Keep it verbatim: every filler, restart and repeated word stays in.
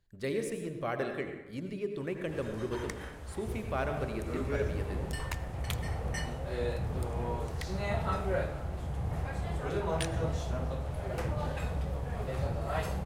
ஜெயசியின் பாடல்கள் இந்திய துணைக்கண்டம் முழுவதும் சூஃபி பாரம்பரியத்தில் பரவியது.